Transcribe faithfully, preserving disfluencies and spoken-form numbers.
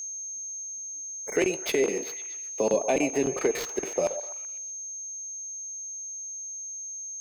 Three cheers for Aden Christopher.